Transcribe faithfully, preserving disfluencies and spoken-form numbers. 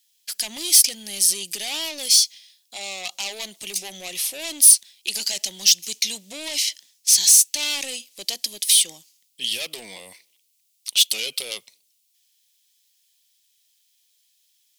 легкомысленная, заигралась, а он по-любому Альфонс, и какая-то, может быть, любовь со старой, вот это вот все. Я думаю, что это